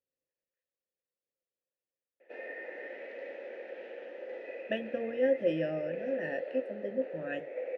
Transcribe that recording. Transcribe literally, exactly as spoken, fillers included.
Bên tôi á thì, ờ, nó là cái công ty nước ngoài.